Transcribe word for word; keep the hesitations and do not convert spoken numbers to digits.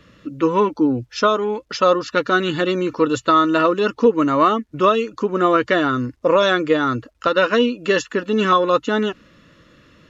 دهۆک و شار و شاروشکەکانی هەرێمی کوردستان لە هەولێر کۆبوونەوە دوای کۆبوونەوەکەیان ڕایان گەیاند قەدەغەی گەشتکردنی هاوڵاتیانی